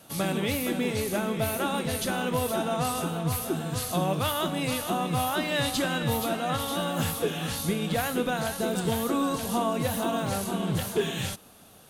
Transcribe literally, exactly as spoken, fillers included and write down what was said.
من میمیرم برای کرب و بلا، آقا می آقای کرب و بلا، میگن بعد از غروب های حرم